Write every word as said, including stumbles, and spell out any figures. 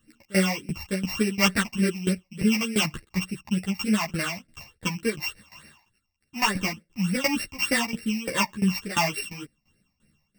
É, e portanto foi uma correria de manhã, porque depois tive que me confinar, não é? Como todos. Mas, olha, vamos passar assim ao que nos traz